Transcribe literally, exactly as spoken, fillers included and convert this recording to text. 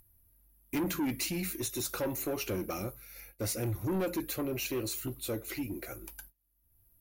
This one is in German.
Intuitiv ist es kaum vorstellbar, dass ein hunderte Tonnen schweres Flugzeug fliegen kann.